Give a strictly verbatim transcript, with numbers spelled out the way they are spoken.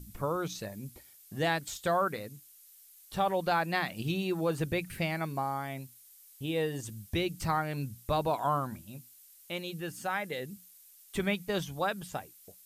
person that started Tuttle dot net. He was a big fan of mine. He is big time Bubba Army. And he decided to make this website for me.